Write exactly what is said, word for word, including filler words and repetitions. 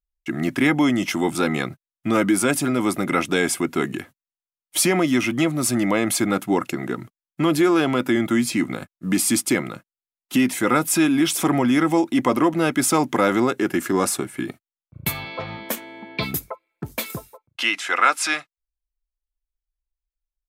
не требуя ничего взамен, но обязательно вознаграждаясь в итоге. Все мы ежедневно занимаемся нетворкингом, но делаем это интуитивно, бессистемно. Кейт Ферраци лишь сформулировал и подробно описал правила этой философии. Кейт Ферраци